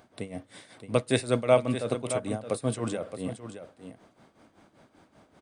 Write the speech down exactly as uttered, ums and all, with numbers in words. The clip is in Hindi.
हैं। बच्चे से जब बड़ा बनता है तो कुछ हड्डियां आपस में जुड़ जाती हैं।